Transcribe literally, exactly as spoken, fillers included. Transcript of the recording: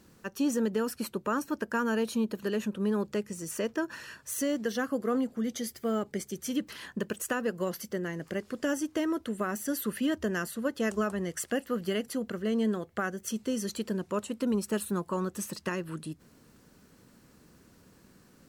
Земеделски стопанства, така наречените в далечното минало Т К З С-та, се държаха огромни количества пестициди. Да представя гостите най-напред по тази тема. Това са София Атанасова, тя е главен експерт в дирекция управление на отпадъците и защита на почвите, Министерство на околната среда и водите.